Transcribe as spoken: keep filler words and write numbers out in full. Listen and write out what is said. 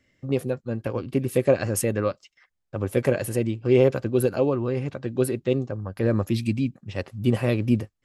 ابني في نفس ما انت قلت لي الفكره الاساسيه دلوقتي. طب الفكره الاساسيه دي هي هي بتاعت الجزء الاول وهي هي بتاعت الجزء الثاني، طب ما كده ما فيش جديد، مش هتديني حاجه جديده.